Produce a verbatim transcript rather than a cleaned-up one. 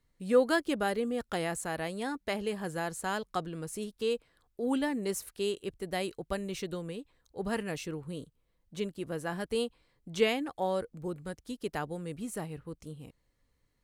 یوگا کے بارے میں قیاس آرائیاں پہلے ہزار سال قبل مسیح کے اولی نصف کے ابتدائی اُپنشدوں میں ابھرنا شروع ہوئیں، جن کی وضاحتیں جین اور بدھ مت کی کتابوں میں بھی ظاہر ہوتی ہیں۔